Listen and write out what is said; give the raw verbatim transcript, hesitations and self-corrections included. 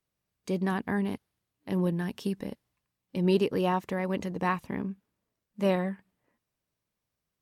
did not earn it, and would not keep it. Immediately after, I went to the bathroom. There,